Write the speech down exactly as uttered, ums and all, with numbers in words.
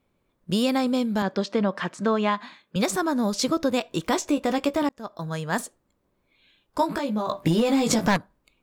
ビーエヌアイ メンバーとしての活動や皆様のお仕事で活かしていただけたらと思います。今回も ビーエヌアイ ジャパン